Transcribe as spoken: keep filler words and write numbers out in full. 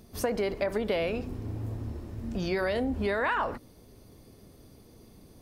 I did every day, year in, year out.